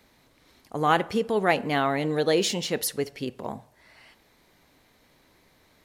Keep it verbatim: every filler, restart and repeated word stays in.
A lot of people right now are in relationships with people